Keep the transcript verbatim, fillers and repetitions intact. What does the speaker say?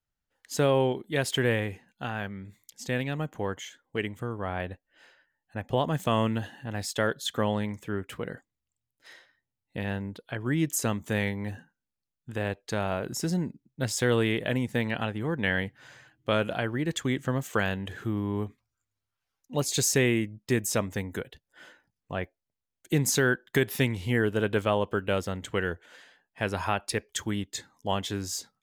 So yesterday, I'm standing on my porch waiting for a ride, and I pull out my phone and I start scrolling through Twitter. And I read something that uh, this isn't necessarily anything out of the ordinary, but I read a tweet from a friend who, let's just say, did something good. Like, insert good thing here that a developer does on Twitter, has a hot tip tweet, launches